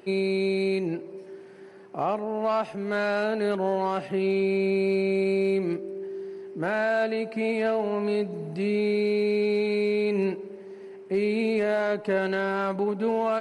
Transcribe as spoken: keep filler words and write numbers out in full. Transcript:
الرحمن الرحيم مالك يوم الدين إياك نعبد